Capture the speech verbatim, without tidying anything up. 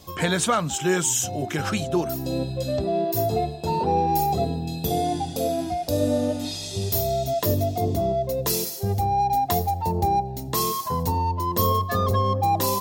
Pelle Svanslös åker skidor.